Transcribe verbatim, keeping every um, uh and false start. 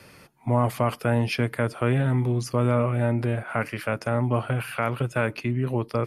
موفق‌ترین شرکت‌های امروز و در آینده حقیقتاً راه خلق ترکیبی قدرت